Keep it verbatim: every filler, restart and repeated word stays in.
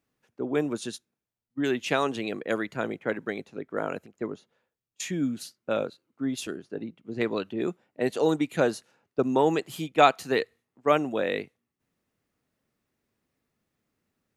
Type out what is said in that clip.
The wind was just really challenging him every time he tried to bring it to the ground. I think there was two uh, greasers that he was able to do, and it's only because the moment he got to the runway